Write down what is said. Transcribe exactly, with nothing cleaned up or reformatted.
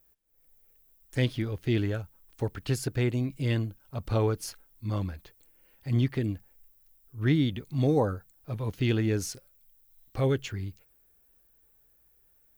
Thank you, Ophelia, for participating in A Poet's Moment. And you can read more of Ophelia's poetry